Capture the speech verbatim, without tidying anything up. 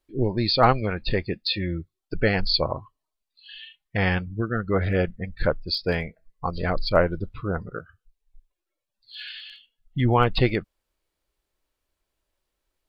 well, at least I'm going to take it to the bandsaw. And we're going to go ahead and cut this thing on the outside of the perimeter. You want to take it